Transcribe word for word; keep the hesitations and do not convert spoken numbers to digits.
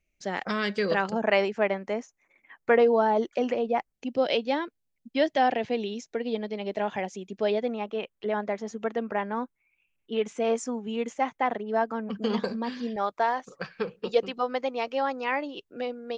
O sea, Ay, qué gusto. trabajos re diferentes, pero igual el de ella, tipo, ella, yo estaba re feliz porque yo no tenía que trabajar así, tipo, ella tenía que levantarse súper temprano, irse, subirse hasta arriba con unas maquinotas y yo tipo me tenía que bañar y me, me